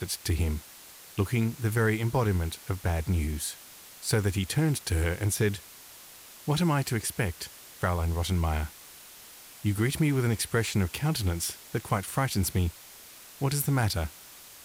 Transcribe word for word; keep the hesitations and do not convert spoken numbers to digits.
to him, looking the very embodiment of bad news, so that he turned to her and said, "What am I to expect, Fraulein Rottenmeier? You greet me with an expression of countenance that quite frightens me. What is the matter?"